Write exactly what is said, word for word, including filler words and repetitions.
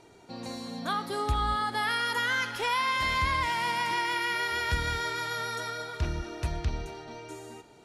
I'll do all that I can.